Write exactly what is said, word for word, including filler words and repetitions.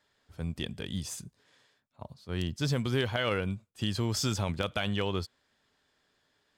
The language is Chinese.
分点的意思。好，所以之前不是还有人提出市场比较担忧的，